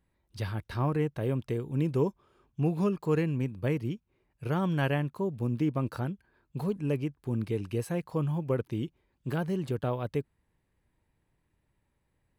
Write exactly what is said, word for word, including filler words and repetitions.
ᱡᱟᱦᱟᱸ ᱴᱷᱟᱣᱨᱮ ᱛᱟᱭᱚᱢᱛᱮ ᱩᱱᱤᱫᱚ ᱢᱩᱜᱷᱚᱞ ᱠᱚᱨᱮᱱ ᱢᱤᱫ ᱵᱟᱹᱭᱨᱤ ᱨᱟᱢᱱᱟᱨᱟᱭᱚᱱ ᱠᱚ ᱵᱩᱱᱫᱤ ᱵᱟᱝᱠᱷᱟᱱ ᱜᱚᱡᱽ ᱞᱟᱹᱜᱤᱫ ᱯᱩᱱᱜᱮᱞ ᱜᱮᱥᱟᱭ ᱠᱷᱚᱱ ᱦᱚᱸ ᱵᱟᱹᱲᱛᱤ ᱜᱟᱫᱮᱞ ᱡᱚᱴᱟᱣ ᱟᱛᱮ